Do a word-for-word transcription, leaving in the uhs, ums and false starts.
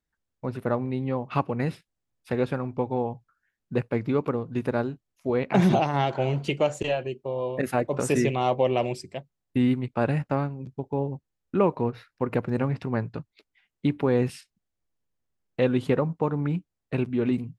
como si fuera un niño japonés. Sé que suena un poco despectivo, pero literal fue así. Ajá, como un chico asiático Exacto, sí. obsesionado por la música. Y mis padres estaban un poco locos porque aprendieron un instrumento. Y pues eligieron por mí el violín.